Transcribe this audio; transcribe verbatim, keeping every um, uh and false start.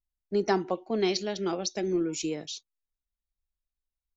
ni tampoc coneix les noves tecnologies.